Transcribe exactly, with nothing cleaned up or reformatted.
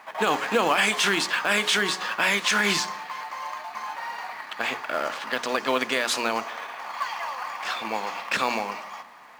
No, no, I hate trees. I hate trees. I hate trees. I uh, forgot to let go of the gas on that one. Come on, come on.